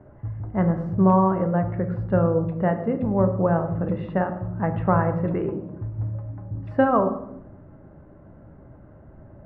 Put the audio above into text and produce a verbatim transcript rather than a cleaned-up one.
and a small electric stove that didn't work well for the chef I tried to be. So